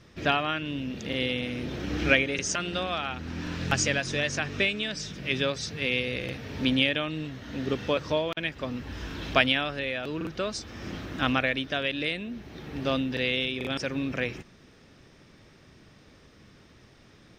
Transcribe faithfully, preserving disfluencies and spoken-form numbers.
Estaban eh, regresando a, hacia la ciudad de Saspeños. Ellos eh, vinieron, un grupo de jóvenes con acompañados de adultos, a Margarita Belén, donde iban a hacer un rescate.